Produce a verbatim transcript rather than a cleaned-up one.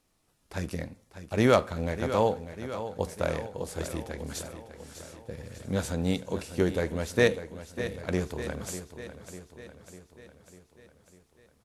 体験あるいは考え方をお伝えをさせていただきました。えー、皆さんにお聞きをいただきましてありがとうございます。